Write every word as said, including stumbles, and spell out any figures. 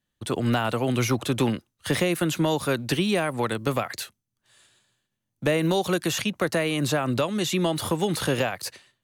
om nader onderzoek te doen. Gegevens mogen drie jaar worden bewaard. Bij een mogelijke schietpartij in Zaandam is iemand gewond geraakt.